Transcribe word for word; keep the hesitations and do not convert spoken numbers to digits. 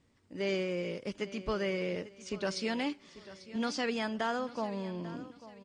de este tipo de situaciones no se habían dado con,